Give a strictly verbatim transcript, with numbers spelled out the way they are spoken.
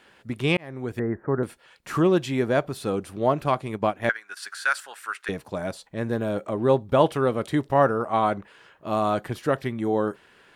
began with a sort of trilogy of episodes, one talking about having the successful first day of class, and then a, a real belter of a two-parter on uh, constructing your